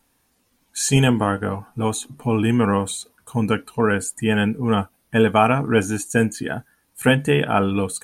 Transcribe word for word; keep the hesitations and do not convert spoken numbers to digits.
Sin embargo, los polímeros conductores tienen una elevada resistencia frente a los